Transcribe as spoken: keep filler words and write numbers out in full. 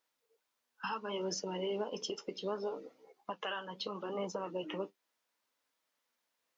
aho abayobozi bareba icyitwa ikibazo bataranacyumva neza bagahita